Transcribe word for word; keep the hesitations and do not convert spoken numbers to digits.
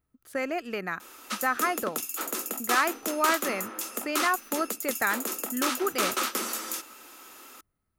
ᱥᱮᱞᱮᱫ ᱞᱮᱱᱟ, ᱡᱟᱦᱟᱸᱭ ᱫᱚ ᱜᱟᱭᱠᱳᱣᱟᱲ ᱨᱮᱱ ᱥᱮᱱᱟ ᱯᱷᱟᱹᱫᱽ ᱪᱮᱛᱟᱱ ᱞᱩᱜᱩᱫ ᱮ